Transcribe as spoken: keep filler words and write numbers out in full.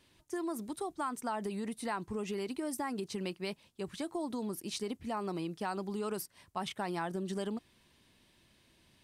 Yaptığımız bu toplantılarda yürütülen projeleri gözden geçirmek ve yapacak olduğumuz işleri planlama imkanı buluyoruz. Başkan yardımcılarımız